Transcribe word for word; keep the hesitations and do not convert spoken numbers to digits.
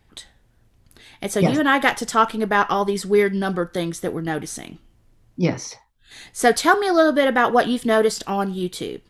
And so yes. you and I got to talking about all these weird numbered things that we're noticing. Yes. So tell me a little bit about what you've noticed on YouTube.